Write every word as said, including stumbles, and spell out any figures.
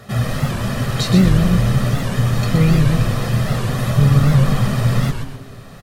two, three, four.